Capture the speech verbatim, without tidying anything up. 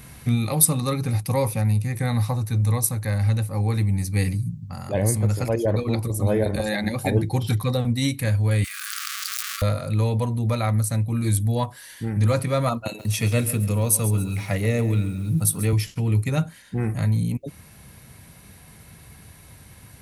اوصل لدرجه الاحتراف يعني، كده كده انا حاطط الدراسه كهدف اولي بالنسبه لي، ما يعني بس وانت ما دخلتش في صغير جو كنت الاحتراف. صغير انا آه، مثلا يعني ما واخد كره حاولتش؟ القدم دي كهوايه، اللي هو برضو بلعب مثلا كل اسبوع. امم. دلوقتي بقى مع مع الانشغال في الدراسه والحياه والمسؤوليه والشغل وكده، امم. يعني